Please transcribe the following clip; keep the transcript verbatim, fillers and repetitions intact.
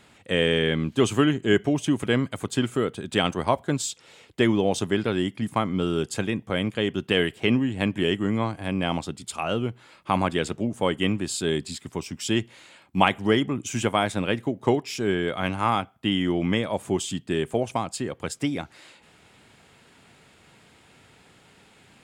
Øh, det var selvfølgelig øh, positivt for dem at få tilført DeAndre Hopkins. Derudover så vælter det ikke ligefrem med talent på angrebet. Derrick Henry, han bliver ikke yngre, han nærmer sig de tredive. Ham har de altså brug for igen, hvis øh, de skal få succes. Mike Vrabel synes jeg faktisk er en rigtig god coach, øh, og han har det jo med at få sit øh, forsvar til at præstere.